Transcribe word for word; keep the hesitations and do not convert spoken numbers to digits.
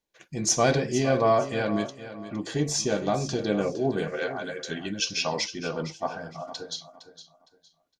In zweiter Ehe war er mit Lucrezia Lante della Rovere, einer italienischen Schauspielerin, verheiratet.